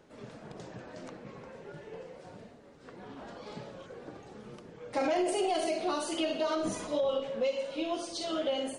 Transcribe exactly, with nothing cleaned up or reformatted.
Commencing as a classical dance school with few students,